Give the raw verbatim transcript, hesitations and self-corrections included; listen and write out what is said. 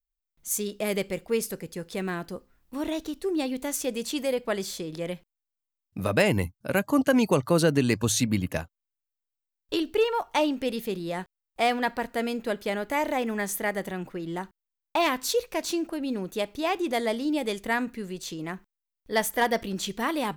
Sì, ed è per questo che ti ho chiamato. Vorrei che tu mi aiutassi a decidere quale scegliere. Va bene, raccontami qualcosa delle possibilità. Il primo è in periferia. È un appartamento al piano terra in una strada tranquilla. È a circa cinque minuti a piedi dalla linea del tram più vicina. La strada principale ha